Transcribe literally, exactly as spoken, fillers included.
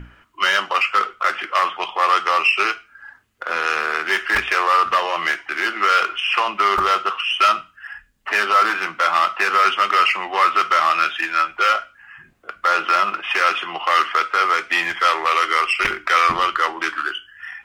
müəyyən başqa azlıqlara qarşı e, repressiyaları davam etdirir və son dövrlərdə xüsusən terrorizm bəhanə, terrorizmə qarşı mübarizə bəhanəsi ilə də bəzən siyasi müxalifətə və dini fəallara qarşı qərarlar qəbul edilir.